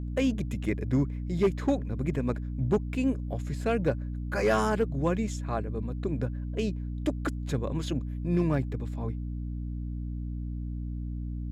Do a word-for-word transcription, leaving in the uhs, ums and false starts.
ꯑꯩꯒꯤ ꯇꯤꯀꯦꯠ ꯑꯗꯨ ꯌꯩꯊꯣꯛꯅꯕꯒꯤꯗꯃꯛ ꯕꯨꯀꯤꯡ ꯑꯣꯐꯤꯁꯔꯒ ꯀꯌꯥꯔꯛ ꯋꯥꯔꯤ ꯁꯥꯔꯕ ꯃꯇꯨꯡꯗ ꯑꯩ ꯇꯨꯀꯠꯆꯕ ꯑꯃꯁꯨꯡ ꯅꯨꯡꯉꯥꯏꯇꯕ ꯐꯥꯎꯏ꯫